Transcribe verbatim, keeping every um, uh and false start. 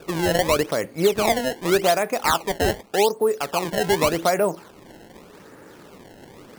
verified, ये कह रहा है ये कह रहा है कि आपके पास और कोई अकाउंट है जो वेरीफाइड हो,